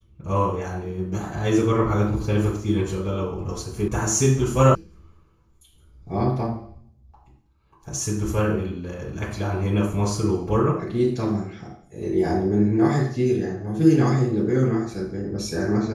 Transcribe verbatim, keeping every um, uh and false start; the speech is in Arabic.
اه يعني بح- عايز اجرب حاجات مختلفة كتير ان شاء الله. لو لو سافرت حسيت بالفرق. اه طبعا. حسيت بفرق ال- الاكل عن هنا في مصر وبره. اكيد طبعا، ح- يعني من نواحي كتير، يعني هو في نواحي ايجابيه ونواحي سلبيه، بس يعني مثلا